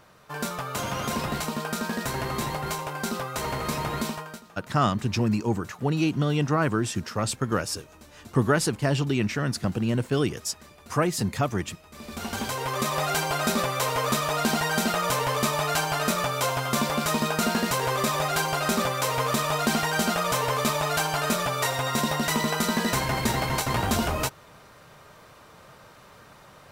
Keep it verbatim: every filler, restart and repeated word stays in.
to join the over twenty-eight million drivers who trust Progressive. Progressive Casualty Insurance Company and Affiliates. Price and coverage.